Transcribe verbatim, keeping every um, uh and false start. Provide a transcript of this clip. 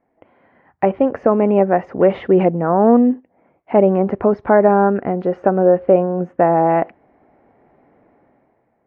I think so many of us wish we had known heading into postpartum, and just some of the things that